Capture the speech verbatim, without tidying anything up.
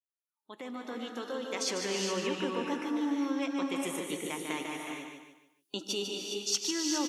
お手元に届いた書類をよくご確認の上お手続きください。いち、支給要